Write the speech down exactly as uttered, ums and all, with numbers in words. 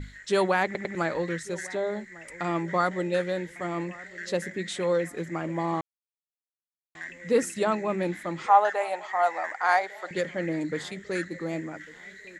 Jill Wagner is my older sister. Um, Barbara Niven from Chesapeake Shores is my mom. This young woman from Holiday in Harlem, I forget her name, but she played the grandmother.